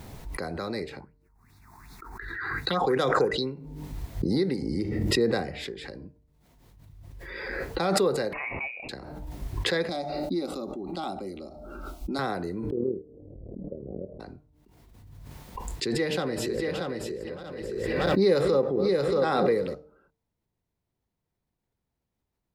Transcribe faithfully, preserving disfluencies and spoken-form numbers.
赶到内城。他回到客厅，以礼接待使臣。他坐在上，拆开叶赫部大贝勒纳林布路只见上面写，只见上面写叶赫部大贝勒